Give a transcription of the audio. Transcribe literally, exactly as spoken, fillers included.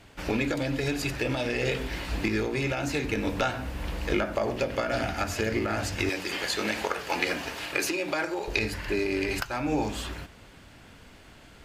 Únicamente es el sistema de videovigilancia el que nos da la pauta para hacer las identificaciones correspondientes. Sin embargo, este, estamos